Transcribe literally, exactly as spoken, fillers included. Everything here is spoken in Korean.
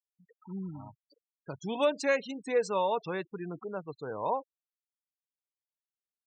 음. 자, 두 번째 힌트에서 저의 추리는 끝났었어요.